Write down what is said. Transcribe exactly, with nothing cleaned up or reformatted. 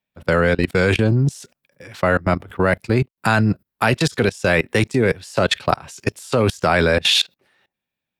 their early versions, if I remember correctly. And I just got to say, they do it with such class. It's so stylish.